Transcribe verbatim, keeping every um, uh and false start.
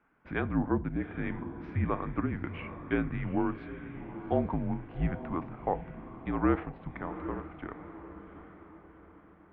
Andrew heard the nickname Sila Andreevich, and the words "Uncle" would give it to his heart, in reference to Count Arafja.